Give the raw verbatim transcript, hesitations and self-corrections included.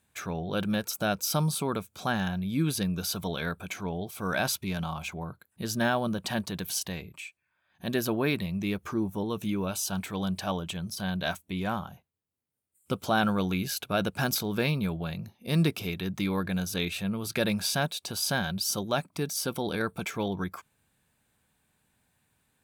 Troll admits that some sort of plan using the Civil Air Patrol for espionage work is now in the tentative stage, and is awaiting the approval of U S Central Intelligence and F B I. The plan released by the Pennsylvania wing indicated the organization was getting set to send selected Civil Air Patrol recruits